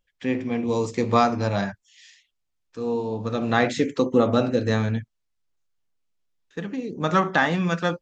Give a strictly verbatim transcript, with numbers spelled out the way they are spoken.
Treatment हुआ उसके बाद घर आया। तो मतलब नाइट शिफ्ट तो पूरा बंद कर दिया मैंने। फिर भी मतलब टाइम मतलब